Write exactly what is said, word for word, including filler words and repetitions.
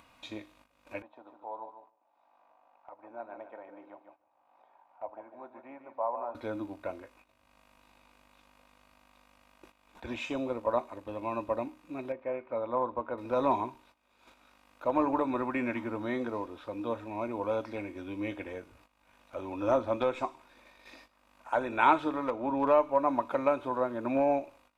நடித்தது போகிறோம் அப்படின்னு தான் நினைக்கிறேன் இன்றைக்கும். அப்படி இருக்கும்போது திடீர்னு பாபநாசத்துலேருந்து கூப்பிட்டாங்க. திருஷ்யம்ங்கிற படம் அற்புதமான படம், நல்ல கேரக்டர், அதெல்லாம் ஒரு பக்கம் இருந்தாலும் கமல் கூட மறுபடியும் நடிக்கிறோமேங்கிற ஒரு சந்தோஷம் மாதிரி உலகத்தில் எனக்கு எதுவுமே கிடையாது. அது ஒன்று தான் சந்தோஷம். அது நான் சொல்லலை, ஊர் ஊராக போனால் மக்கள்லாம் சொல்கிறாங்க, என்னமோ